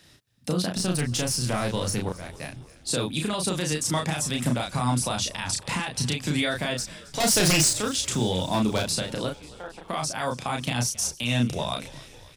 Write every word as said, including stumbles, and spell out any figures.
those episodes are just as valuable as they were back then. So you can also visit smartpassiveincome.com slash askpat to dig through the archives. Plus, there's a search tool on the website that lets you search across our podcasts and blog.